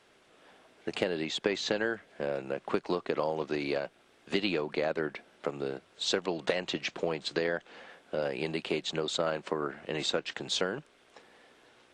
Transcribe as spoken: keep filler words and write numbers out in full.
the Kennedy Space Center, and a quick look at all of the uh, video gathered from the several vantage points there uh, indicates no sign for any such concern.